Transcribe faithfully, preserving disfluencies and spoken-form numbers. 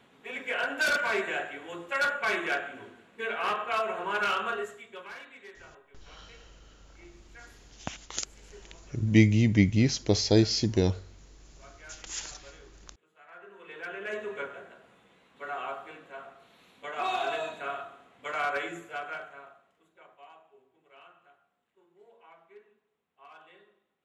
दिल के अंदर पाई जाती है, वो तड़प पाई जाती हो, फिर आपका और हमारा अमल इसकी गवाही भी देता हो कि беги, беги, спасай себя. सारा दिन वो लेला लेला ही तो करता था. बड़ा आकिल था, बड़ा आलिम था, बड़ा रईस ज़ादा था, उसका बाप हुक्मरान था, तो वो आकिल आलिम